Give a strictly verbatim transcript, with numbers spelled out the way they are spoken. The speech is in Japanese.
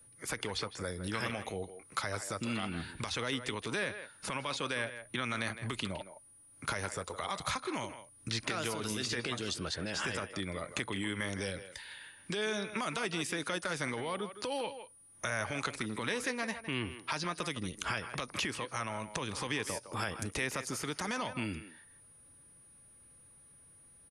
さっきおっしゃってたようにいろんなもんこう開発だとか場所がいいってことでその場所でいろんなね武器の開発だとかあと核の実験場にしてましたねしてたっていうのが結構有名ででまあ第一次世界大戦が終わるとえー、本格的にこう冷戦がね、うん、始まった時に、はい、やっぱ旧ソあの当時のソビエトに偵察するための、はいうん